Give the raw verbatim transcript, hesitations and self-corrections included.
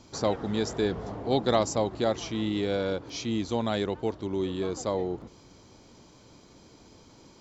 sau cum este Ogra sau chiar și, și zona aeroportului sau